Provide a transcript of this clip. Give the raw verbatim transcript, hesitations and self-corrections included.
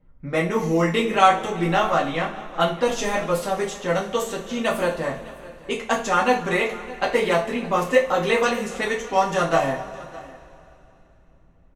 ਮੈਨੂੰ holding rod ਤੋਂ ਬਿਨਾਂ ਵਾਲੀਆਂ ਅੰਤਰ ਸ਼ਹਿਰ ਬੱਸਾਂ ਵਿੱਚ ਚੜ੍ਹਨ ਤੋਂ ਸੱਚੀ ਨਫ਼ਰਤ ਹੈ। ਇੱਕ ਅਚਾਨਕ ਬ੍ਰੇਕ ਅਤੇ ਯਾਤਰੀ ਬੱਸ ਦੇ ਅਗਲੇ ਵਾਲੇ ਹਿੱਸੇ ਵਿੱਚ ਪਹੁੰਚ ਜਾਂਦਾ ਹੈ।